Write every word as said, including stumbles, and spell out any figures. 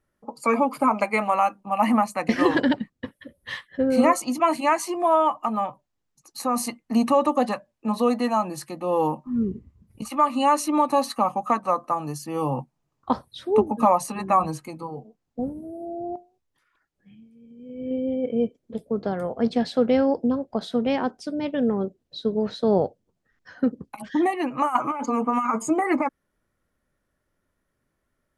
そういう北端だけもらもらいましたけど、東、一番東も、あの、その離島とかじゃ除いてなんですけど、うん、一番東も確か北海道だったんですよ。あ、そうどこか忘れたんですけど。おー、えー、どこだろう。あ、じゃあ、それを、なんか、それ集めるのすごそう。集める、まあまあ、その、まあ、集めるた